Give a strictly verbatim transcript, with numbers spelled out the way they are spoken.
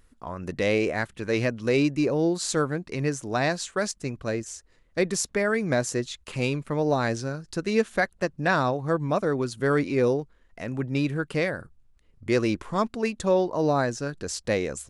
On the day after they had laid the old servant in his last resting place, a despairing message came from Eliza to the effect that now her mother was very ill and would need her care. Billy promptly told Eliza to stay as